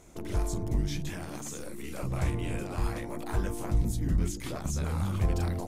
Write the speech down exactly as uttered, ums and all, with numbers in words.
Platz und Bullshit-Terrasse, wieder bei mir daheim und alle fanden's übelst klasse. Am Nachmittag noch